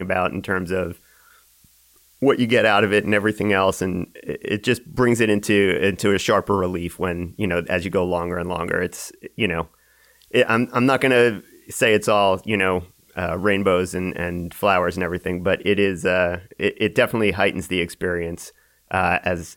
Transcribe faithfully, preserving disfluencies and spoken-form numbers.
about in terms of what you get out of it and everything else. And it just brings it into into a sharper relief when, you know, as you go longer and longer. It's, you know, it, I'm I'm not going to say it's all, you know, uh, rainbows and, and flowers and everything, but it is uh, it, it definitely heightens the experience uh, as